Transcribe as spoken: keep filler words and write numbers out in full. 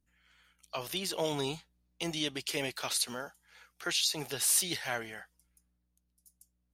Of these only, India became a customer, purchasing the Sea Harrier.